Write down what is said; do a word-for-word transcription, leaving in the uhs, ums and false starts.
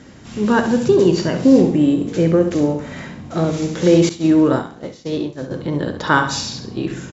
but the thing is like who will be able to uh replace you lah let's say in the in the task if